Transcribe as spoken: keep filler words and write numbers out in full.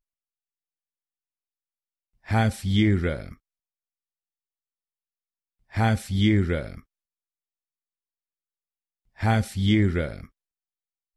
half year, half year, half year.